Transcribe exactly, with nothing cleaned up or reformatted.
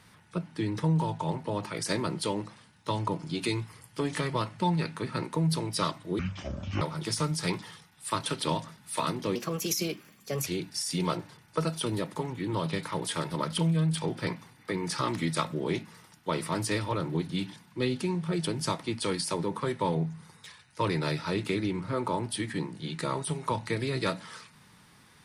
不斷通過廣播提醒民眾，當局已經對計劃當日舉行公眾集會遊行嘅申請發出咗反對通知書，因此市民不得進入公園內嘅球場同埋中央草坪並參與集會，違反者可能會以未經批准集結罪受到拘捕。多年嚟喺紀念香港主權移交中國嘅呢一日，